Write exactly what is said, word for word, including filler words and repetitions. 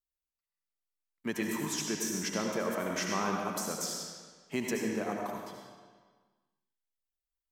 Mit den Fußspitzen stand er auf einem schmalen Absatz, hinter ihm der Abgrund.